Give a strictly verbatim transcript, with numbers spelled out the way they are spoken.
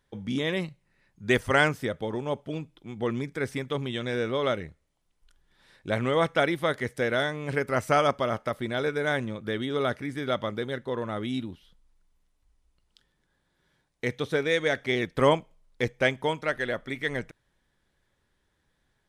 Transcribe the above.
viene de Francia por, uno por mil trescientos millones de dólares. Las nuevas tarifas que estarán retrasadas para hasta finales del año debido a la crisis de la pandemia del coronavirus. Esto se debe a que Trump está en contra que le apliquen el